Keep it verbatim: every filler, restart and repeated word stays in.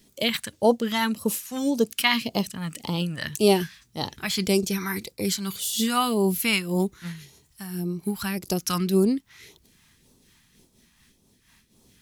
echt opruimgevoel, dat krijg je echt aan het einde. Ja. ja. Als je denkt, ja, maar er is er nog zoveel. Mm. Um, hoe ga ik dat dan doen?